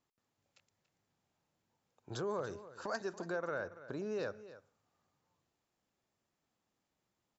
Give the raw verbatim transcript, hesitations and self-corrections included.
джой хватит угорать привет